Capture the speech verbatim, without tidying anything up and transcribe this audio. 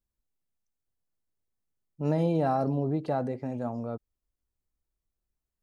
नहीं यार, मूवी क्या देखने जाऊंगा।